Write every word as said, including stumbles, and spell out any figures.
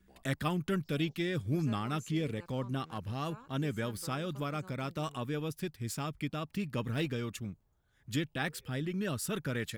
Accountant તરીકે, હું નાણાકીય રેકોર્ડના અભાવ અને વ્યવસાયો દ્વારા કરાતા અવ્યવસ્થિત હિસાબ કિતાબથી ગભરાઈ ગયો છું, જે ટેક્સ ફાઇલિંગને અસર કરે છે.